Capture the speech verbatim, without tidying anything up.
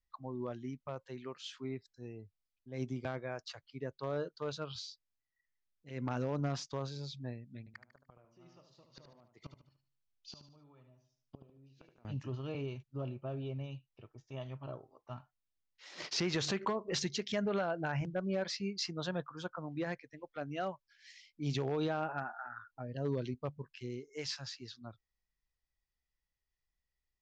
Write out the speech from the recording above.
como Dua Lipa, Taylor Swift, eh, Lady Gaga, Shakira, toda- todas esas eh, Madonas, todas esas me, me encantan para Sí, una son, son, cita son, romántica. son, son muy buenas. Por ahí vi que Exactamente. incluso que Dua Lipa viene, creo que este año para Bogotá. Sí, yo estoy, co- estoy chequeando la, la agenda mía a ver si, si no se me cruza con un viaje que tengo planeado y yo voy a, a, a- a ver a Dua Lipa porque esa sí es una